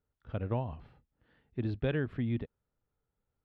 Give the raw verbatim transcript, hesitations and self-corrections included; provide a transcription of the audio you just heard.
cut it off. It is better for you to